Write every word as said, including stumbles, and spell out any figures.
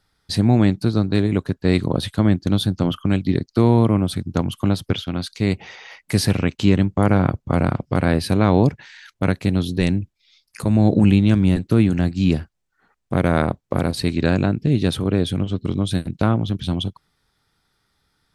Ese momento es donde lo que te digo, básicamente nos sentamos con el director o nos sentamos con las personas que, que se requieren para, para, para esa labor, para que nos den como un lineamiento y una guía para, para seguir adelante y ya sobre eso nosotros nos sentamos, empezamos a